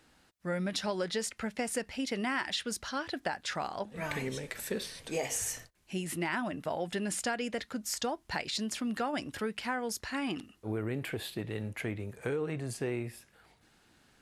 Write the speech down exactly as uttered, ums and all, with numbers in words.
Rheumatologist Professor Peter Nash was part of that trial. Right. Can you make a fist? Yes. He's now involved in a study that could stop patients from going through Carol's pain. We're interested in treating early disease